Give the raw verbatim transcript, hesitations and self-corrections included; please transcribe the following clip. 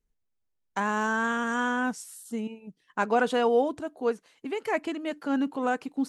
Ah, sim. Agora já é outra coisa. E vem cá, aquele mecânico lá que com